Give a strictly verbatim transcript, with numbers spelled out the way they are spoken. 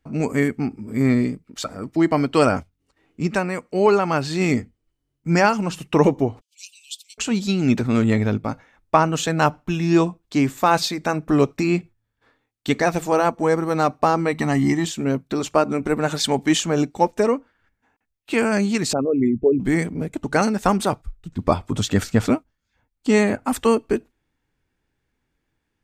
που είπαμε τώρα ήταν όλα μαζί με άγνωστο τρόπο, εξωγήινη τεχνολογία κτλ, πάνω σε ένα πλοίο και η φάση ήταν πλωτή και κάθε φορά που έπρεπε να πάμε και να γυρίσουμε, τέλος πάντων πρέπει να χρησιμοποιήσουμε ελικόπτερο, και γύρισαν όλοι οι υπόλοιποι και του κάνανε thumbs up του τυπά που το σκέφτηκε αυτό. Και αυτό